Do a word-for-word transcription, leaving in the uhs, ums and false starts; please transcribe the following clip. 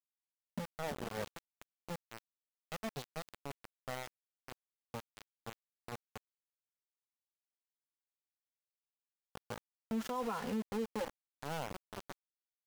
红烧吧，因为如果